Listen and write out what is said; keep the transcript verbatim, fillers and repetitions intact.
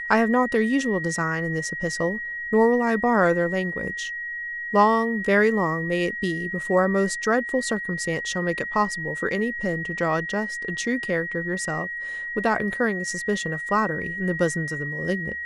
I have not their usual design in this epistle, nor will I borrow their language. Long, very long may it be before a most dreadful circumstance shall make it possible for any pen to draw a just and true character of yourself without incurring a suspicion of flattery in the bosoms of the malignant.